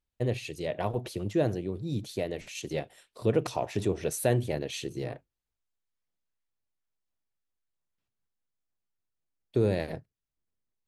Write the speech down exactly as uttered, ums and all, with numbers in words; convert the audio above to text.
的时间，然后评卷子用一天的时间，合着考试就是三天的时间。对。